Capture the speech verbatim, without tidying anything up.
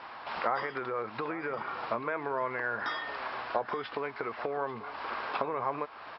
I had to uh, delete a, a member on there. I'll post a link to the forum. I'm gonna, I'm gonna